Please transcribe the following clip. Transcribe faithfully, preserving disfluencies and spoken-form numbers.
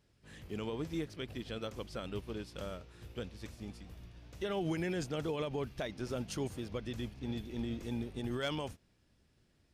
You know, what was the expectations of Club Sando for this uh, twenty sixteen season? You know, winning is not all about titles and trophies, but in the, in the, in the, in the, in the realm of